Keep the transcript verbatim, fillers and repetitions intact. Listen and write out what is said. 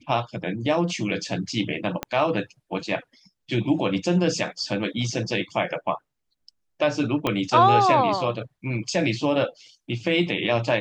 他可能要求的成绩没那么高的国家。就如果你真的想成为医生这一块的话，但是如果你真的像你说哦，的，嗯，像你说的，你非得要在